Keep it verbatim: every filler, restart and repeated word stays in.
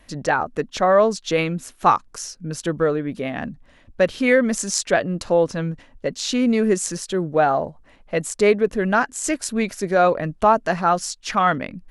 to doubt that Charles James Fox, Mister Burley began. But here Missus Stretton told him that she knew his sister well, had stayed with her not six weeks ago, and thought the house charming.